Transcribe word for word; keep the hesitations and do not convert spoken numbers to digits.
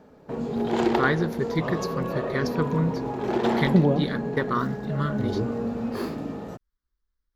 Die Preise für Tickets von Verkehrsverbund kennt die der Bahn immer nicht.